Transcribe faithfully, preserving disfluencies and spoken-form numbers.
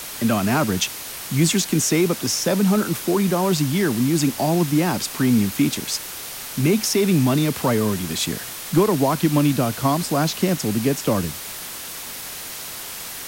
And on average, users can save up to seven hundred forty dollars a year when using all of the app's premium features. Make saving money a priority this year. Go to rocketmoney dot com slash cancel to get started.